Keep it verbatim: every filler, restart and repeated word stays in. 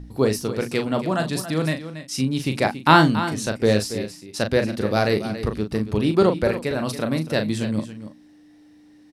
questo, perché una buona gestione significa anche sapersi, saper ritrovare il proprio tempo libero, perché la nostra mente ha bisogno